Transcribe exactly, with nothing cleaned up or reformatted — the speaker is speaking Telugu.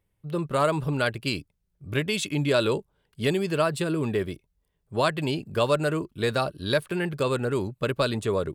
శతాబ్దం ప్రారంభం నాటికి, బ్రిటిష్ ఇండియాలో ఎనిమిది రాజ్యాలు ఉండేవి, వాటిని గవర్నరు లేదా లెఫ్టినెంట్ గవర్నరు పరిపాలించేవారు.